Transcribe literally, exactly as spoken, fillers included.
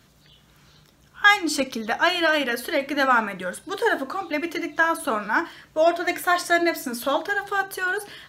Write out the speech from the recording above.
Aynı şekilde ayrı ayrı sürekli devam ediyoruz. Bu tarafı komple bitirdikten sonra bu ortadaki saçların hepsini sol tarafa atıyoruz